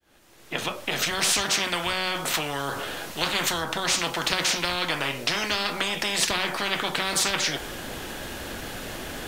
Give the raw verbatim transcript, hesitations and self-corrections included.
If, if you're searching the web for looking for a personal protection dog and they do not meet these five critical concepts,